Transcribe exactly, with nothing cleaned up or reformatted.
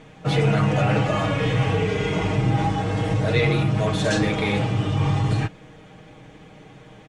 शिवनाम का ready motorcycle लेके